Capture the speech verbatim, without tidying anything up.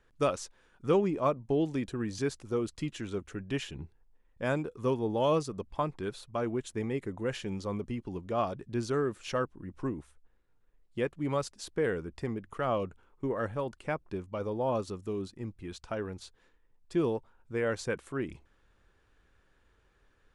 Thus, though we ought boldly to resist those teachers of tradition, and though the laws of the pontiffs by which they make aggressions on the people of God deserve sharp reproof, yet we must spare the timid crowd who are held captive by the laws of those impious tyrants, till they are set free.